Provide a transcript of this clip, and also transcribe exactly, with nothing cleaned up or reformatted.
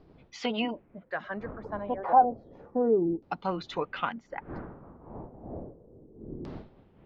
So you one hundred percent of your becomes true opposed to a concept.